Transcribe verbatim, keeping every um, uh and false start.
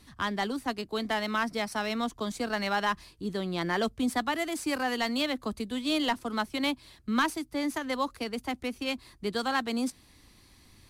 andaluza, que cuenta además, ya sabemos, con Sierra Nevada y Doñana. Los pinzapares de Sierra de las Nieves constituyen las formaciones más extensas de bosque de esta especie de toda la península.